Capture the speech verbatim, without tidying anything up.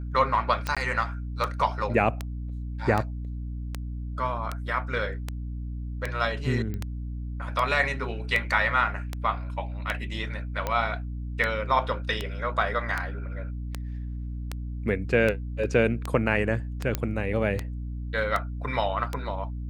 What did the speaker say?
โดนหนอนบ่อนไส้ด้วยเนาะรถเกาะลงยับยับก็ยับเลยเป็นอะไรที่ตอนแรกนี่ดูเกรียงไกรมากนะฝั่งของอาร์ทีดีเนี่ยแต่ว่าเจอรอบโจมตีอย่างนี้เข้าไปก็หงายอยู่เหมือนกันเหมือนเจอเจอคนในนะเจอคนในเข้าไปเจอกับคุณหมอนะคุณหมอ